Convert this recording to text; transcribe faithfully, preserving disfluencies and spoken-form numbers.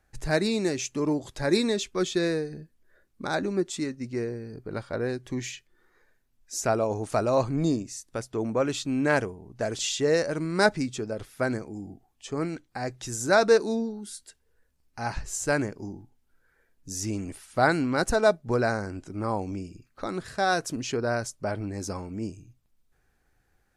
ترینش دروغ ترینش باشه معلومه چیه دیگه، بالاخره توش صلاح و فلاح نیست، پس دنبالش نرو. در شعر مپیچ و در فن او، چون اکذب اوست احسن او. زین فن مطلب بلند نامی، کان ختم شده است بر نظامی.